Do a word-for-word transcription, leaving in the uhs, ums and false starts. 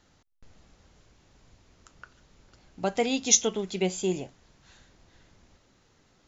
батарейки что то у тебя сели